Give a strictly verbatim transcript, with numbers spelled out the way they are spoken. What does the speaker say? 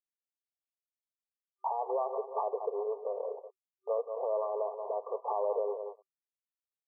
Avalon decided to move in North Carolina metropolitan